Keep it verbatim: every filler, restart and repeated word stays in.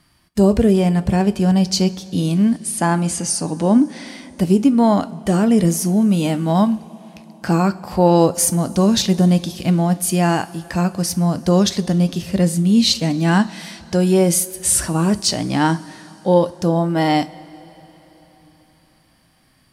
Dobro je napraviti onaj check-in sami sa sobom, da vidimo da li razumijemo kako smo došli do nekih emocija i kako smo došli do nekih razmišljanja, to jest shvaćanja o tome